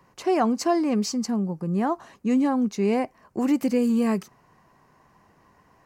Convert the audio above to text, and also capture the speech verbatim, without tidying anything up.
최영철님 신청곡은요. 윤형주의 우리들의 이야기.